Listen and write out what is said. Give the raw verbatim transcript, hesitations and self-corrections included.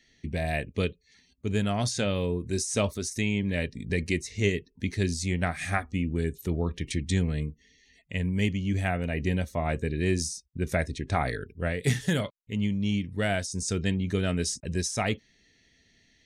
bad. But but then also this self-esteem that that gets hit because you're not happy with the work that you're doing. And maybe you haven't identified that it is the fact that you're tired, right? You know, and you need rest. And so then you go down this this cycle.